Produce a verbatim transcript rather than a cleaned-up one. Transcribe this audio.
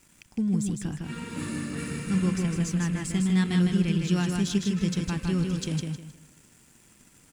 cu muzică. În boxe au răsunat de asemenea melodii religioase și cântece patriotice.